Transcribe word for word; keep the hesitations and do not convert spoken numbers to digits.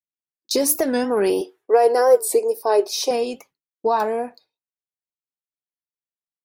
Just a memory. Right now it signified shade, water.